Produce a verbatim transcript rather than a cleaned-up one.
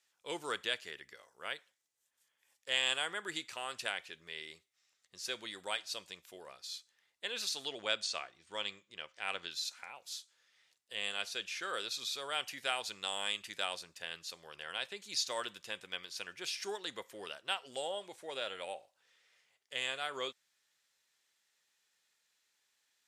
over a decade ago, right? And I remember he contacted me and said, will you write something for us? And it's just a little website. He's running, you know, out of his house. And I said, sure. This was around two thousand nine, two thousand ten, somewhere in there. And I think he started the tenth Amendment Center just shortly before that, not long before that at all. And I wrote